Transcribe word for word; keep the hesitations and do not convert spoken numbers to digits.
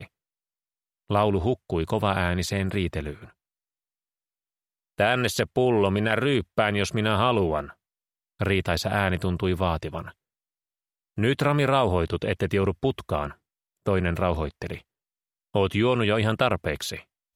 Laulu hukkui kovaääniseen riitelyyn. Tänne se pullo, minä ryyppään, jos minä haluan. Riitaisa ääni tuntui vaativan. Nyt Rami rauhoitut, ettet joudu putkaan, toinen rauhoitteli. Oot juonut jo ihan tarpeeksi.